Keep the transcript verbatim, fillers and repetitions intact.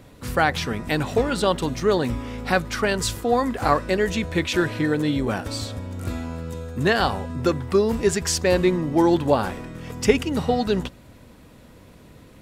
fracturing, and horizontal drilling have transformed our energy picture here in the U S. Now, the boom is expanding worldwide, taking hold in